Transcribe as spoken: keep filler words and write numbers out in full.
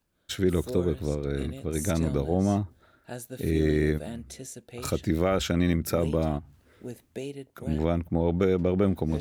שביעי לאוקטובר כבר, כבר הגענו דרומה. החטיבה שאני נמצא בה, כמובן, כמו הרבה, בהרבה מקומות